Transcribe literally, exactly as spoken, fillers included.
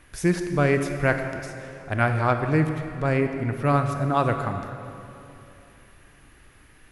possessed by its practice, and I have lived by it in France and other countries.